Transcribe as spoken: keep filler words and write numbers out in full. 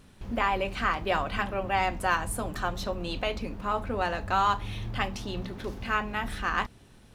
ได้เลยค่ะเดี๋ยวทางโรงแรมจะส่งคำชมนี้ไปถึงพ่อครัวแล้วก็ทางทีมทุกๆท่านนะคะ